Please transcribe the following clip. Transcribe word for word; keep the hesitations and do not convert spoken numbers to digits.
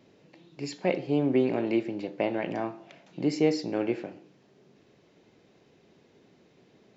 despite him being on leave in Japan right now this year's no different